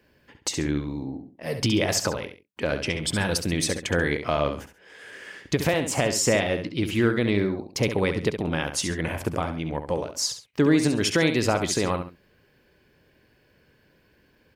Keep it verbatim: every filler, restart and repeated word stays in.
to de-escalate. Uh, James Mattis, the new Secretary of Defense, has said, if you're going to take away the diplomats, you're going to have to buy me more bullets. The reason restraint is obviously on